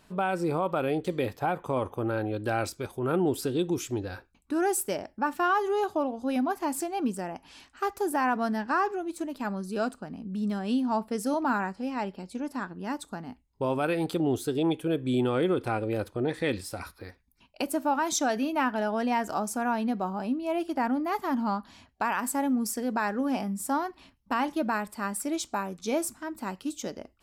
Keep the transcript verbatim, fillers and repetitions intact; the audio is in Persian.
بعضی‌ها برای اینکه بهتر کار کنن یا درس بخونن موسیقی گوش میدن. درسته و فقط روی خلق و خوی ما تاثیر نمیذاره، حتی ضربان قلب رو میتونه کم و زیاد کنه، بینایی، حافظه و مهارت‌های حرکتی رو تقویت کنه. باور اینکه موسیقی میتونه بینایی رو تقویت کنه خیلی سخته. اتفاقا شادی نقل قولی از آثار آیین بهایی میاره که در اون نه تنها بر اثر موسیقی بر روح انسان بلکه بر تأثیرش بر جسم هم تاکید شده.